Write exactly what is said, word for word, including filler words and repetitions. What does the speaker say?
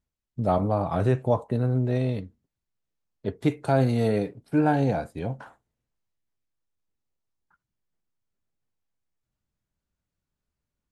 근데 아마 아실 것 같긴 한데, 에픽하이의 플라이 아세요?